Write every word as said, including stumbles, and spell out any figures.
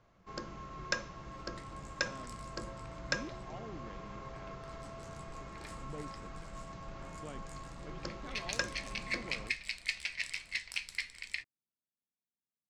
Like, like you can kind of always see the world.